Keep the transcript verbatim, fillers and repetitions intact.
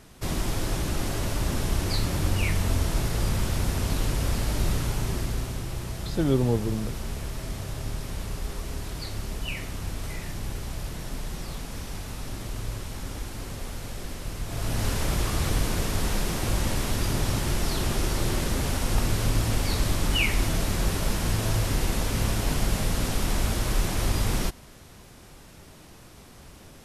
Seviyorum o bölümü.